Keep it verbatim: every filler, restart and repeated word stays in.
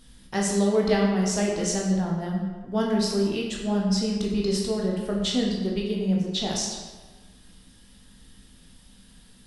As lower down my sight descended on them, wondrously each one seemed to be distorted from chin to the beginning of the chest.